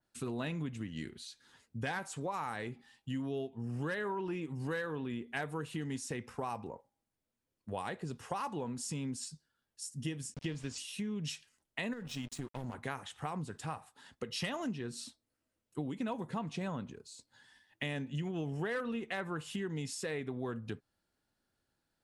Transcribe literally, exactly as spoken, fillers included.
for the language we use. That's why you will rarely, rarely ever hear me say problem. Why? Because a problem seems gives gives this huge energy to, oh my gosh, problems are tough. But challenges, oh, we can overcome challenges. And you will rarely ever hear me say the word